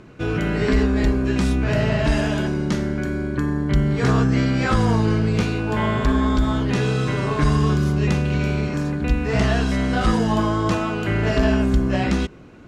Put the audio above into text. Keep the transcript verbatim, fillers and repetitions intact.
Live in despair. You're the only one who holds the keys. There's no one left that